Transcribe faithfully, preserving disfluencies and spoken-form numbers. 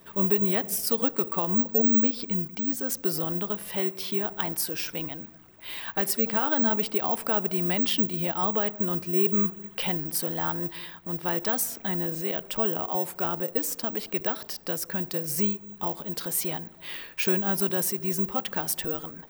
und bin jetzt zurückgekommen, um mich in dieses besondere Feld hier einzuschwingen. Als Vikarin habe ich die Aufgabe, die Menschen, die hier arbeiten und leben, kennenzulernen. Und weil das eine sehr tolle Aufgabe ist, habe ich gedacht, das könnte Sie auch interessieren. Schön also, dass Sie diesen Podcast hören.